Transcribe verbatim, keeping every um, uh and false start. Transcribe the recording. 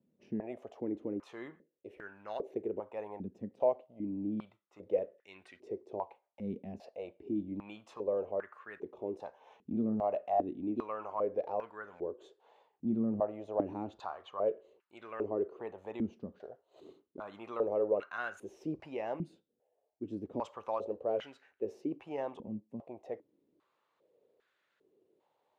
training for twenty twenty-two. If you're not thinking about getting into TikTok, you need to get into TikTok ASAP. You need to learn how to create the content. You need to learn how to edit. You need to learn how the algorithm works. You need to learn how to use the right hashtags, right? You need to learn how to create a video structure. Uh, you need to learn how to run ads. The C P Ms, which is the cost per thousand impressions, the C P Ms on fucking TikTok